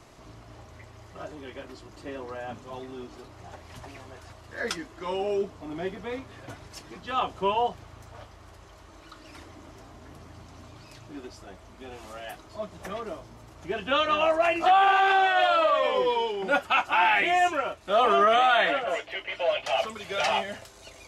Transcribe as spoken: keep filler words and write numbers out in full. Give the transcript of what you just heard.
I think I got this one tail wrapped. I'll lose it. Damn it. There you go. On the mega bait? Yeah. Good job, Cole. Look at this thing. You got it wrapped. Oh, it's a dodo. You got a dodo? All right. He's oh! Nice. Camera. All right. There were two people on top. Somebody got Stop. me here.